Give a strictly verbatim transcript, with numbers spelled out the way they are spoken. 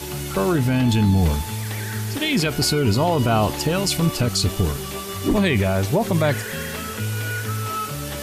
pro revenge, and more. Today's episode is all about Tales from Tech Support. Well, hey guys, welcome back.